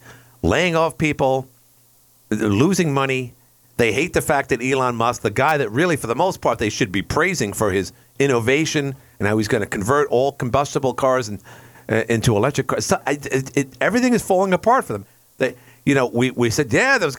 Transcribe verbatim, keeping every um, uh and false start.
laying off people, losing money. They hate the fact that Elon Musk, the guy that really, for the most part, they should be praising for his innovation and how he's going to convert all combustible cars and, uh, into electric cars. So, it, it, it, everything is falling apart for them. They, you know, we, we said, yeah, there's